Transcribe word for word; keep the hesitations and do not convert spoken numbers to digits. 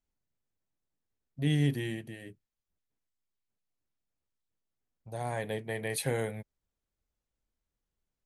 ดีดีดีได้ในในในเชิง